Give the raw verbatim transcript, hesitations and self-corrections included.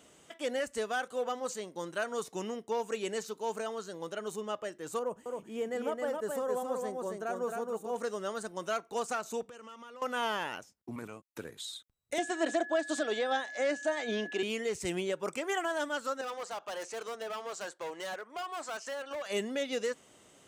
En este barco vamos a encontrarnos con un cofre y en ese cofre vamos a encontrarnos un mapa del tesoro y en el, y mapa, en el del mapa del tesoro vamos a encontrarnos otro cofre donde vamos a encontrar cosas súper mamalonas. Número tres. Este tercer puesto se lo lleva esta increíble semilla, porque mira nada más dónde vamos a aparecer, dónde vamos a spawnear. Vamos a hacerlo en medio de